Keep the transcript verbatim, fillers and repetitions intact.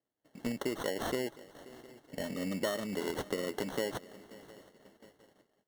increase also, and on the bottom there is the config.